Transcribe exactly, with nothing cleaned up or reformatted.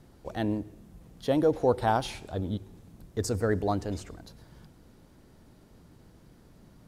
And Django Core Cache, I mean, it's a very blunt instrument.